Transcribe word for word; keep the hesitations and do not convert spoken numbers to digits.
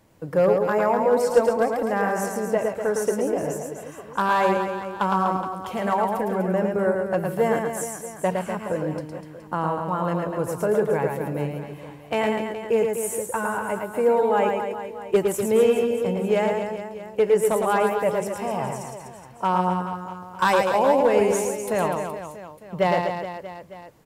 Go, I almost don't recognize who that person is. I um, can often remember events that happened uh, while Emmett was photographing me. And it's, uh, I feel like it's me, and yet it is a life that has passed. Uh, I always felt that